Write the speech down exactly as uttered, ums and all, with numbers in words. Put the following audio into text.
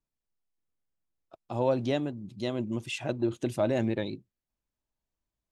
هو الجامد جامد، ما فيش حد بيختلف عليه، امير عيد.